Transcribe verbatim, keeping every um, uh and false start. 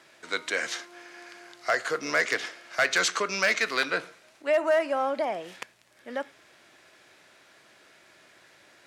The debt. I couldn't make it. I just couldn't make it, Linda. Where were you all day? You look